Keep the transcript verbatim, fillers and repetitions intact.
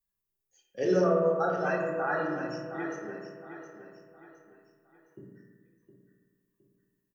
الا لو حد عايز يتعلم جديد يدخل.